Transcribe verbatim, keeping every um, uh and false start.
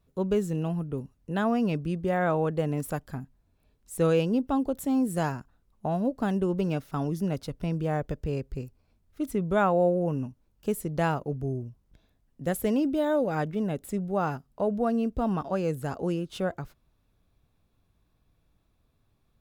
obezi no ho do na wanya bibiara wo de ne nsaka se o yenyi pankoten za onho kwande obenya fan wuzu na chepen biara pepepe fiti bra wo wo no kesi da obo da seni biara wa adwe na tibu a obo nyimpa ma oyeza oyechir af